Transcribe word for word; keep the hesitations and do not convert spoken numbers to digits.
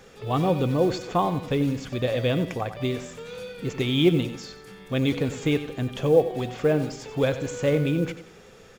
One of the most fun things with an event like this is the evenings, when you can sit and talk with friends who has the same interest.